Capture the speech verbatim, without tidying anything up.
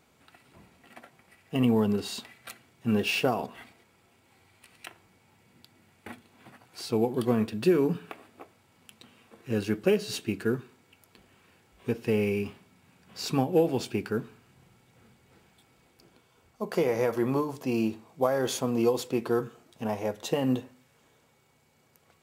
anywhere in this in this shell. So what we're going to do is replace the speaker with a small oval speaker. Okay, I have removed the wires from the old speaker and I have tinned